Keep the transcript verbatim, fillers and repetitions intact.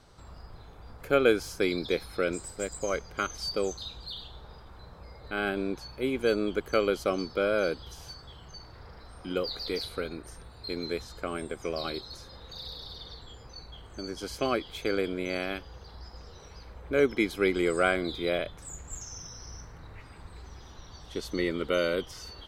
Colours seem different, they're quite pastel, and even the colours on birds look different in this kind of light. And there's a slight chill in the air. Nobody's really around yet, just me and the birds.